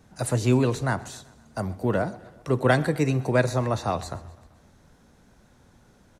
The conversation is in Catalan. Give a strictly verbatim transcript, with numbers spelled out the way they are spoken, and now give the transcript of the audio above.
Afegiu-hi els naps, amb cura, procurant que quedin coberts amb la salsa.